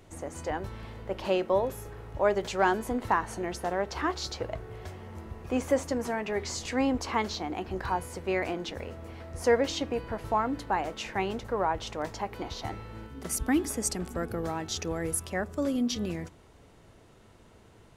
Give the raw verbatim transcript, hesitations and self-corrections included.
system, the cables, or the drums and fasteners that are attached to it. These systems are under extreme tension and can cause severe injury. Service should be performed by a trained garage door technician. The spring system for a garage door is carefully engineered